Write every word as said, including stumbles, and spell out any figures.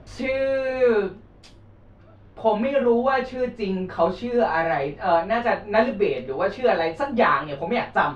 ชื่อผมไม่รู้ว่าชื่อจริงเขาชื่ออะไรเออน่าจะนฤเบศหรือว่าชื่ออะไรสักอย่างเนี่ยผมไม่อยากจ